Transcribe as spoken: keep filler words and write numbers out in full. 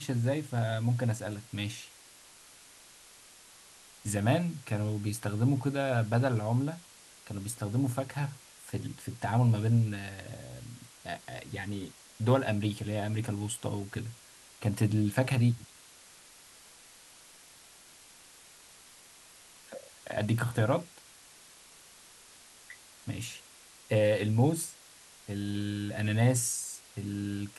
ازاي، فممكن اسالك ماشي. زمان كانوا بيستخدموا كده بدل العملة، كانوا بيستخدموا فاكهة في ال- في التعامل ما بين آه، آه، آه، يعني دول أمريكا اللي هي أمريكا الوسطى وكده. كانت الفاكهة دي، أديك اختيارات. ماشي. آه، الموز، الأناناس،